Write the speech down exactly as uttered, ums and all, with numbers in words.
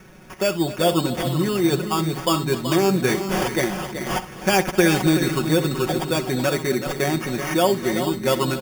Federal government's myriad unfunded mandate scam. Taxpayers may be forgiven for suspecting Medicaid expansion as shell game with government